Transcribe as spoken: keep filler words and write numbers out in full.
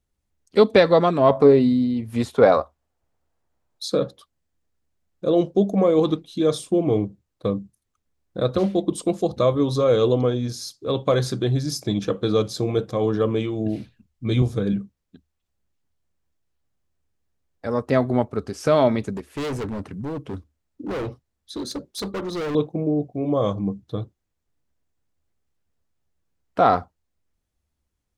Eu pego a manopla e visto ela. Certo. Ela é um pouco maior do que a sua mão, tá? É até um pouco desconfortável usar ela, mas ela parece ser bem resistente, apesar de ser um metal já meio, meio velho. Ela tem alguma proteção, aumenta a defesa, algum atributo? Não, você, você você pode usar ela como, como uma arma, tá? Tá.